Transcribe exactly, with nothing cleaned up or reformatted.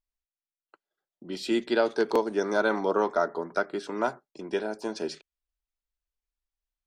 Bizirik irauteko jendearen borroka kontakizunak interesatzen zaizkit.